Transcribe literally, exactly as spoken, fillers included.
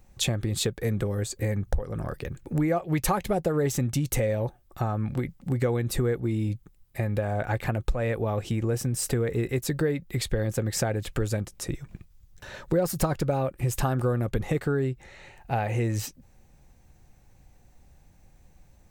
Championship indoors in Portland, Oregon. We we talked about the race in detail. Um, we we go into it. We and uh, I kind of play it while he listens to it. it. It's a great experience. I'm excited to present it to you. We also talked about his time growing up in Hickory, uh, his